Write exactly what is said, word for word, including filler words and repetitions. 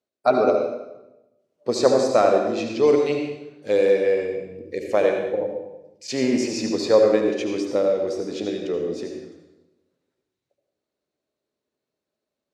Allora, possiamo stare dieci giorni eh, e fare un po'... Sì, sì, sì, possiamo prenderci questa, questa decina di giorni, sì.